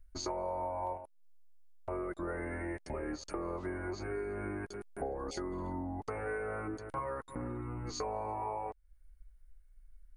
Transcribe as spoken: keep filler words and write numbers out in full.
So, a great place to visit or to spend Arkansas.